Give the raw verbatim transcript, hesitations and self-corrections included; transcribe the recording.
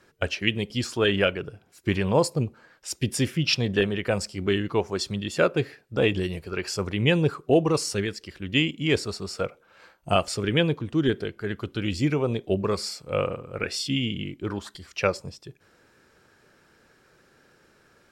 Очевидно, кислая ягода. В переносном, специфичный для американских боевиков восьмидесятых, да и для некоторых современных, образ советских людей и СССР. А в современной культуре это карикатуризированный образ э, России и русских в частности.